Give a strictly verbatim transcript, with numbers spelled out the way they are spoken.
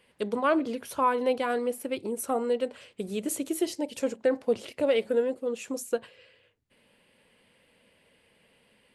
E, bunlar bir lüks haline gelmesi ve insanların ya yedi sekiz yaşındaki çocukların politika ve ekonomi konuşması